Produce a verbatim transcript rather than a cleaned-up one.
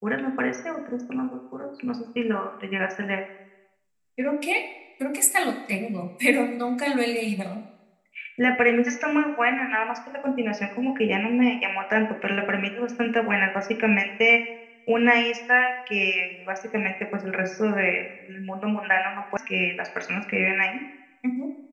oscuras, me parece, o tres tonos oscuros. No sé si lo te llegaste a leer. Creo que, creo que hasta lo tengo, pero nunca lo he leído. La premisa está muy buena, nada más que la continuación como que ya no me llamó tanto, pero la premisa es bastante buena. Es básicamente una isla que básicamente pues el resto de- del mundo mundano no puede, que las personas que viven ahí. Ujú.